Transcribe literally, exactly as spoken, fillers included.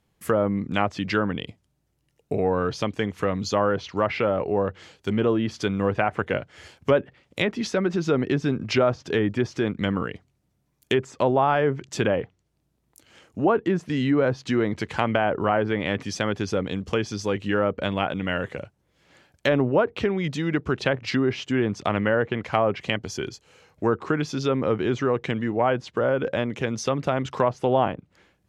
from Nazi Germany or something from Tsarist Russia or the Middle East and North Africa. But anti-Semitism isn't just a distant memory. It's alive today. What is the U S doing to combat rising anti-Semitism in places like Europe and Latin America? And what can we do to protect Jewish students on American college campuses, where criticism of Israel can be widespread and can sometimes cross the line